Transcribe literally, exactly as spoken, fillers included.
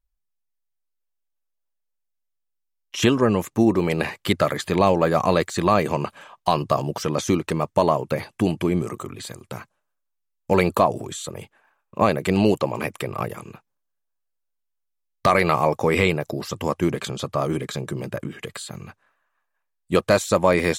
Children of Boodomin kitaristi-laulaja Aleksi Laihon antaumuksella sylkemä palaute tuntui myrkylliseltä. Olin kauhuissani, ainakin muutaman hetken ajan. Tarina alkoi heinäkuussa tuhatyhdeksänsataayhdeksänkymmentäyhdeksän. Jo tässä vaiheessa